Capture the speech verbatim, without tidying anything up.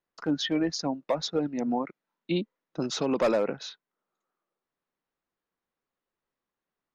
canciones a un paso de mi amor y, tan solo palabras.